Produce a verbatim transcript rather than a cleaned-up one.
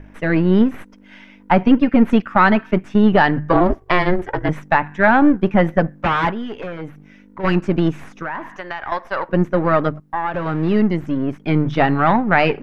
or yeast. I think you can see chronic fatigue on both ends of the spectrum because the body is going to be stressed, and that also opens the world of autoimmune disease in general, right?